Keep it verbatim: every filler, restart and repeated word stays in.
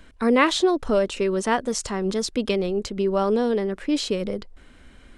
Our national poetry was at this time just beginning to be well known and appreciated.